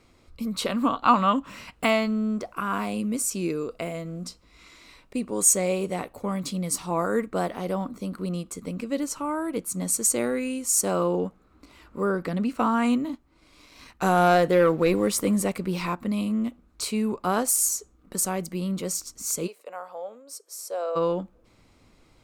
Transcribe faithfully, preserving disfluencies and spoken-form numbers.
in general. I don't know. And I miss you. And people say that quarantine is hard, but I don't think we need to think of it as hard. It's necessary. So we're going to be fine. Uh, there are way worse things that could be happening to us besides being just safe in our homes. So